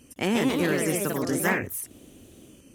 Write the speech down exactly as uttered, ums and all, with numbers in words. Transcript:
and irresistible desserts.